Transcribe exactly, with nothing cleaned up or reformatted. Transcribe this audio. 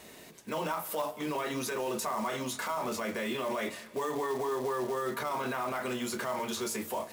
No, not fuck, you know, I use that all the time. I use commas like that, you know, like word, word, word, word, word, comma. Now I'm not going to use a comma, I'm just going to say fuck.